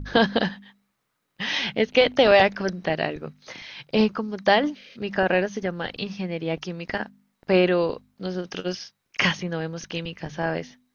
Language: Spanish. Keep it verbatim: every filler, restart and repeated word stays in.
Es que te voy a contar algo. Eh, como tal, mi carrera se llama Ingeniería Química, pero nosotros casi no vemos química, ¿sabes?